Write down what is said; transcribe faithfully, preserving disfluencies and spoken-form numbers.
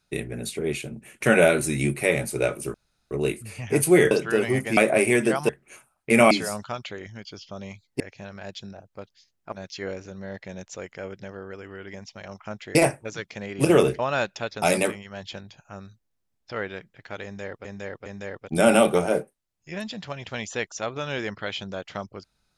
the administration. Turned out it was the U K, and so that was a relief. Yeah, it's weird. The, the, I, I hear that, the, you know, it's your own country, which is funny. Yeah, I can't imagine that, but at you as an American, it's like I would never really root against my own country. Yeah, as a Canadian, literally. I want to touch on something never... you mentioned. Um, sorry to, to cut in there, but in there, but in there, but no, no, go ahead. You mentioned twenty twenty-six. I was under the impression that Trump was